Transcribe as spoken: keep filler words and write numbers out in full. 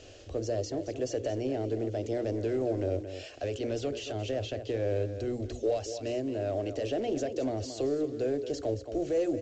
improvisation. Fait que là, cette année, en deux mille vingt et un vingt-deux, on a, avec les mesures qui changeaient à chaque euh, deux ou trois semaines, euh, on n'était jamais exactement sûr de qu'est-ce qu'on pouvait ou